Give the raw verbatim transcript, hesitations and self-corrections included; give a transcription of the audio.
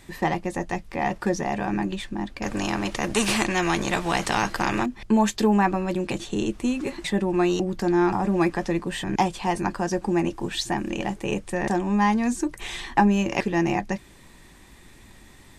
felekezetekkel közelről megismerkedni, amit eddig nem annyira volt alkalmam. Most Rómában vagyunk egy hétig, és a római úton a római katolikus egyháznak az ökumenikus szemléletét tanulmányozzuk, ami külön érdekes.